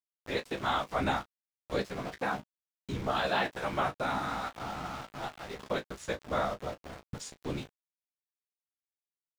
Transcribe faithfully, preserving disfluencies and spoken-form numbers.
בעצם ההבנה, או בעצם המחקר, היא מעלה את רמת היכולת לעסק בסיכונים.